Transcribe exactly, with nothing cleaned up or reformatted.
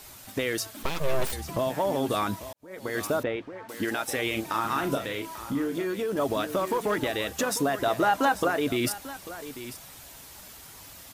There's... Oh, hold on. Where's the bait? You're not saying I'm the bait. You, you, you know what? Forget it. Just let the blah blah bloody beast.